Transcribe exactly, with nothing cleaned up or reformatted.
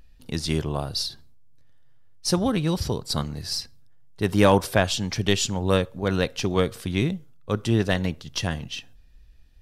is utilised. So what are your thoughts on this? Did the old-fashioned traditional lecture work for you, or do they need to change?